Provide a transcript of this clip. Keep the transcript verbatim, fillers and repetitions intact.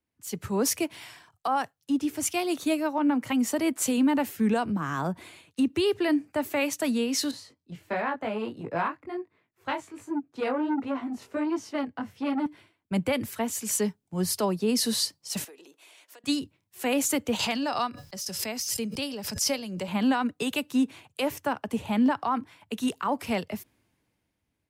til påske. Og i de forskellige kirker rundt omkring, så er det et tema, der fylder meget. I Bibelen, der faster Jesus i fyrre dage i ørkenen. Fristelsen, djævlen, bliver hans følgesvend og fjende. Men den fristelse modstår Jesus selvfølgelig. Fordi faste, det handler om at stå fast. Det er en del af fortællingen. Det handler om ikke at give efter, og det handler om at give afkald af